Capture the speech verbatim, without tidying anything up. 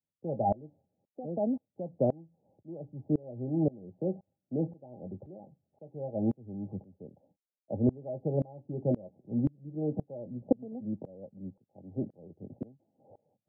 Det var dejligt. Sådan. Sådan. Nu assisterer jeg hende med noget sex. Næste gang er det klar, så kan jeg ringe til hende på sig selv. Altså nu vil jeg godt sætte det meget firkantet op, men vi, vi vil ikke gøre, vi skal lige bredere, vi skal tage den helt bredere ting.